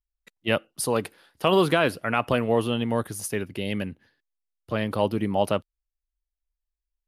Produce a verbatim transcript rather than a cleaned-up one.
Yep. So like a ton of those guys are not playing Warzone anymore because the state of the game and playing Call of Duty multiplayer.